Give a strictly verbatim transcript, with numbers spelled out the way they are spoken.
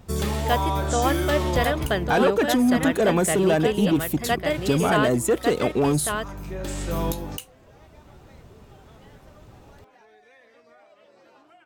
कथित तौर पर चरमपंथियों A lokacin hutun karamar sallah na Eid al-Fitr, jama'a na ziyartar 'yan uwansu.